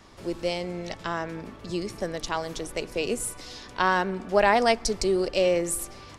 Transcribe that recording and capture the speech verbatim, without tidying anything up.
Within um, youth and the challenges they face, um, what I like to do is